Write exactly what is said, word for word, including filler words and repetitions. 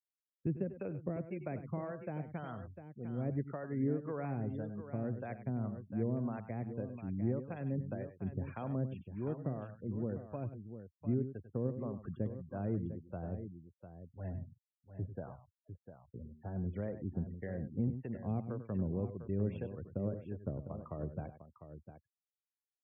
This episode is brought to you by Cars dot com. When you add your car to your garage on Cars dot com, you'll unlock access to real-time insights into how much your car is worth. Plus, view its historical and projected value to decide when to sell. When the time is right, you can secure an instant offer from a local dealership or sell it yourself on Cars dot com.